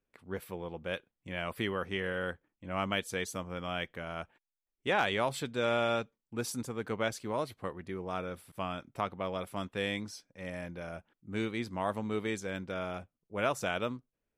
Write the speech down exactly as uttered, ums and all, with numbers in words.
riff a little bit. You know, if he were here, you know, I might say something like, uh, yeah, you all should uh, listen to the Gobeski Wallace Report. We do a lot of fun, talk about a lot of fun things and uh, movies, Marvel movies. And uh, what else, Adam?